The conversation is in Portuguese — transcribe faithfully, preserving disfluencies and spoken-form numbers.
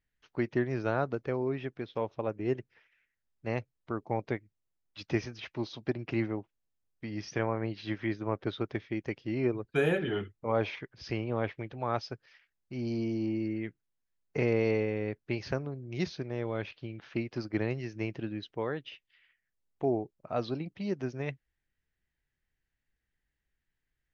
ficou eternizado. Até hoje o pessoal fala dele, né? Por conta de ter sido, tipo, super incrível e extremamente difícil de uma pessoa ter feito aquilo. Sério? Eu acho, sim, eu acho muito massa. E é, pensando nisso, né? Eu acho que em feitos grandes dentro do esporte, pô, as Olimpíadas, né?